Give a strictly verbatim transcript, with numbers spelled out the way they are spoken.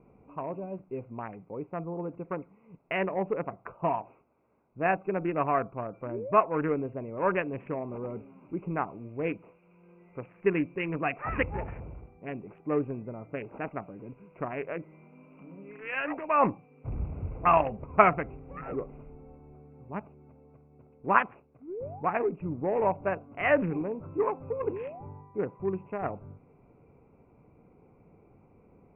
apologize if my voice sounds a little bit different, and also if I cough. That's going to be the hard part, friends, but we're doing this anyway. We're getting this show on the road. We cannot wait for silly things like sickness and explosions in our face. That's not very good. Try it. And come on. Oh, perfect. What? What? Why would you roll off that edge, Link? You're foolish. You're a foolish child.